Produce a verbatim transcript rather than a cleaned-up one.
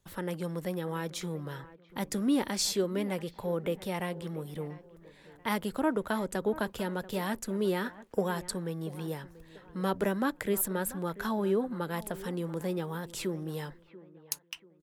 Fanagio muthenya wa Juma. Atumia acio mena gikonde kia rangi muiru. Angikorwo ndukahota guka kiama kia atumia ugatumenyithia. Mabura ma Christmas mwaka uyu magatafanio muthenya wa Kiumia.